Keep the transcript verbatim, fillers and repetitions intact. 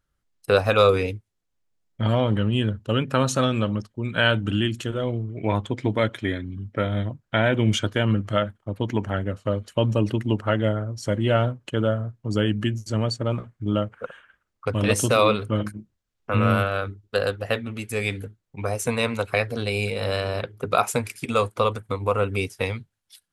تبقى حلوة أوي يعني. اه جميلة. طب انت مثلا لما تكون قاعد بالليل كده و- وهتطلب اكل، يعني انت قاعد ومش هتعمل بقى أكل، هتطلب حاجة، فتفضل تطلب حاجة سريعة كده زي البيتزا مثلا، ولا كنت ولا لسه تطلب؟ أقول مم. أنا ب- بحب البيتزا جدا، وبحس إن هي من الحاجات اللي إيه، آه، بتبقى أحسن كتير لو اتطلبت من بره البيت، فاهم؟